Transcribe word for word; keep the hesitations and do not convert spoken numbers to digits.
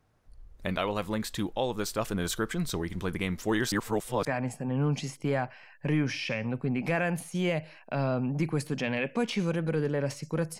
And I will have links to all of this stuff in the description, so where you can play the game for yourself for full. Afghanistan non ci stia riuscendo, quindi garanzie um, di questo genere. Poi ci vorrebbero delle rassicurazioni.